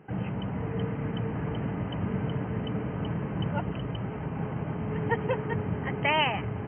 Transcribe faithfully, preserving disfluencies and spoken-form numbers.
Ate.